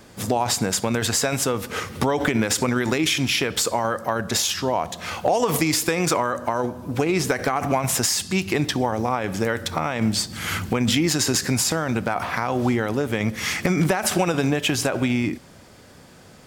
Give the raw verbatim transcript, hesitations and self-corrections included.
lostness, when there's a sense of brokenness, when relationships are, are distraught. All of these things are, are ways that God wants to speak into our lives. There are times when Jesus is concerned about how we are living. And that's one of the niches that we